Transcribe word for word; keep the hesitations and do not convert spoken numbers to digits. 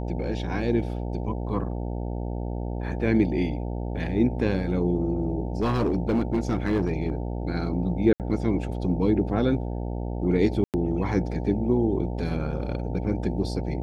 تبقاش عارف تفكر هتعمل ايه. فانت لو ظهر قدامك مثلا حاجه زي كده، مديرك مثلا وشفت موبايله فعلا ولقيته واحد كاتب له انت دفنت الجثه فين،